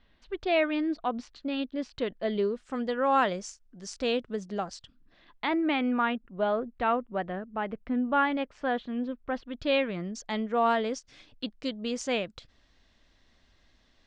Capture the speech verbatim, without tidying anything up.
Presbyterians obstinately stood aloof from the Royalists, the state was lost, and men might well doubt whether, by the combined exertions of Presbyterians and Royalists, it could be saved.